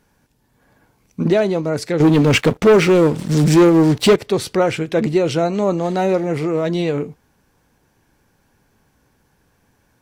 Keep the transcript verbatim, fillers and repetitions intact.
Я о нем расскажу немножко позже. Те, кто спрашивает, а где же оно, но, наверное, они